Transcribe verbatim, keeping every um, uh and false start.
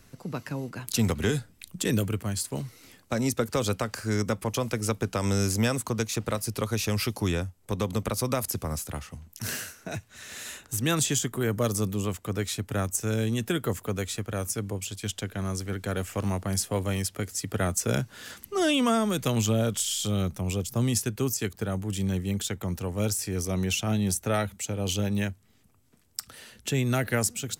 Kuba Kaługa. Dzień dobry. Dzień dobry państwu. Panie inspektorze, tak na początek zapytam. Zmian w kodeksie pracy trochę się szykuje. Podobno pracodawcy pana straszą. Zmian się szykuje bardzo dużo w kodeksie pracy. Nie tylko w kodeksie pracy, bo przecież czeka nas wielka reforma Państwowej Inspekcji Pracy. No i mamy tą rzecz, tą rzecz, tą instytucję, która budzi największe kontrowersje, zamieszanie, strach, przerażenie. Czyli nakaz